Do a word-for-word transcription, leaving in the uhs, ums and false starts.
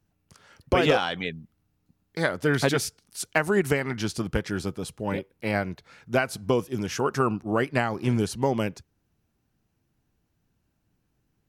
But, but yeah, uh, I mean, yeah, there's I just, just every advantage is to the pitchers at this point, yeah. and that's both in the short term right now in this moment.